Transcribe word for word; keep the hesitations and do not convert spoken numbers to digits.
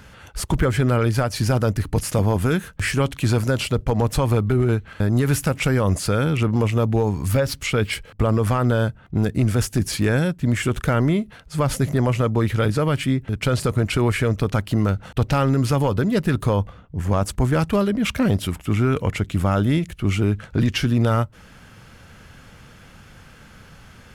skupiał się na realizacji zadań tych podstawowych. Środki zewnętrzne pomocowe były niewystarczające, żeby można było wesprzeć planowane inwestycje tymi środkami. Z własnych nie można było ich realizować i często kończyło się to takim totalnym zawodem. Nie tylko władz powiatu, ale mieszkańców, którzy oczekiwali, którzy liczyli na